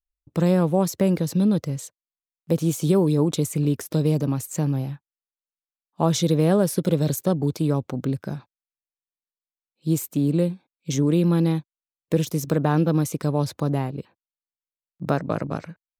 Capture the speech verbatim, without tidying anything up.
Praėjo vos penkios minutės, bet jis jau jaučiasi lyg stovėdamas scenoje. O aš ir vėl esu priversta būti jo publika. Jis tyli, žiūri į mane, pirštais barbendamas į kavos puodelį. Bar, bar, bar.